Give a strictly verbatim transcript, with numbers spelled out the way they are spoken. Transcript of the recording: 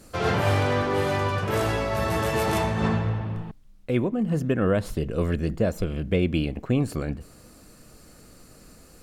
A woman has been arrested over the death of a baby in Queensland.